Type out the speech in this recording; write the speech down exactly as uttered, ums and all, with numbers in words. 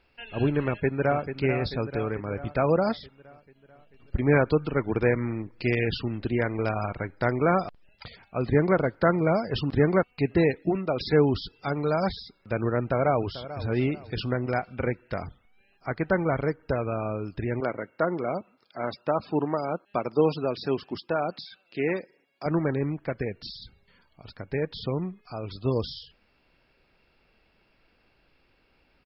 Avui anem a aprendre què és el teorema de Pitàgores. Primer de tot recordem què és un triangle rectangle. El triangle rectangle és un triangle que té un dels seus angles de noranta graus, és a dir, és un angle recte. Aquest angle recte del triangle rectangle està format per dos dels seus costats que anomenem catets. Els catets són els dos